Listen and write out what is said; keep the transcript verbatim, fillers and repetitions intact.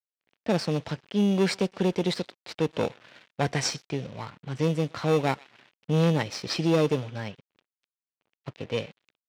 ただそのパッキングしてくれてる人と人と私っていうのは、まあ、全然顔が見えないし、知り合いでもないわけで、